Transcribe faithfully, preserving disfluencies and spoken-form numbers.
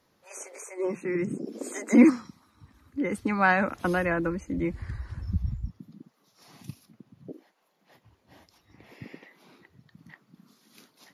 Сидим. Я снимаю, она рядом сидит.